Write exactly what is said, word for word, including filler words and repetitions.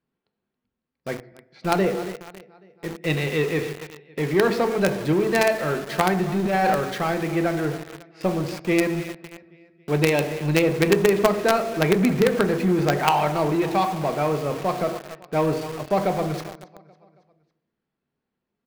Like, it's not it. it and if if you're someone that's doing that or trying to do that or trying to get under someone's skin when they when they admitted they fucked up, like it'd be different if he was like, oh no, what are you talking about? That was a fuck up. That was a fuck up on this.